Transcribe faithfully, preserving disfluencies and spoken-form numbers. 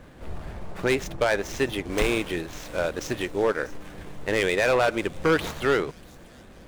placed by the Psijic mages, uh, the Psijic Order. And anyway, that allowed me to burst through.